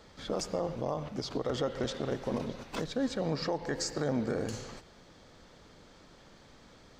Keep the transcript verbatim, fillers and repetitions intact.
Și asta va descuraja creșterea economică. Deci aici e un șoc extrem de